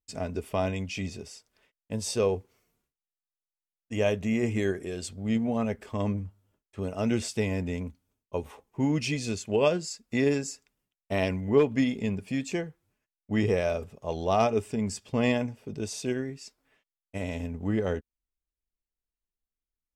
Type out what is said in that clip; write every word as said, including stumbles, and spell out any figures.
on defining Jesus. And so the idea here is we want to come to an understanding of who Jesus was, is, and will be in the future. We have a lot of things planned for this series, and we are